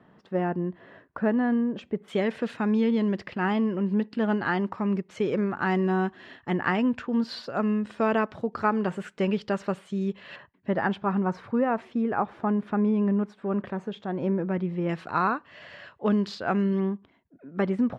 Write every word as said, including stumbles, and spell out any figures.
werden können. Speziell für Familien mit kleinen und mittleren Einkommen gibt es hier eben eine, ein Eigentumsförderprogramm. Ähm, das ist, denke ich, das, was Sie mit ansprachen, was früher viel auch von Familien genutzt wurden, klassisch dann eben über die W F A. Und ähm, bei diesem